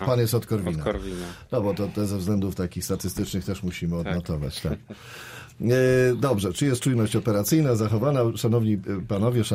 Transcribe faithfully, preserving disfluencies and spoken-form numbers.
Pan jest od Korwina. Od Korwina. No bo to, to ze względów takich statystycznych też musimy odnotować. Tak. Tak. Dobrze, czy jest czujność operacyjna zachowana? Szanowni panowie,